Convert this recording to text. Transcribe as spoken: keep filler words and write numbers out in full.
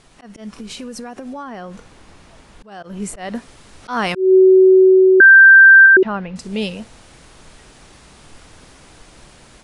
Evidently she was rather wild. Well, he said, I am charming to me.